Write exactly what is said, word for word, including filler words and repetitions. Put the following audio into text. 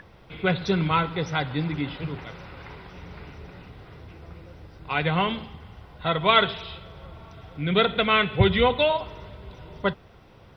Question mark के साथ जिंदगी शुरू कर। आज हम हर वर्ष निवर्तमान फौजियों को